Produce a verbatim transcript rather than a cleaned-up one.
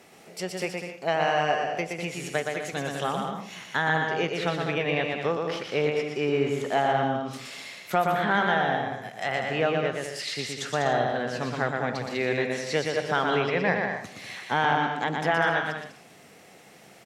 Just to, uh, this piece is about six minutes long, and it's from the beginning of the book. It is um, from Hannah, uh, the youngest, she's twelve, and it's from her point of view, and it's just a family dinner. Um, and Dan